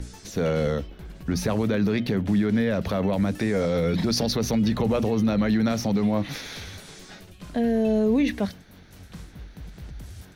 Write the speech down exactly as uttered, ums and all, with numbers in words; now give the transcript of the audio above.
Euh, le cerveau d'Aldric bouillonnait après avoir maté euh, deux cent soixante-dix combats de Rosna Mayunas en deux mois. Euh, oui, je pars.